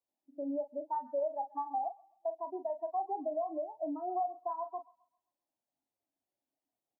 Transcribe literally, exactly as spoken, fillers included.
के लिए अपने साथ जोड़ रखा है, पर सभी दर्शकों के दिलों में उमंग और उत्साह को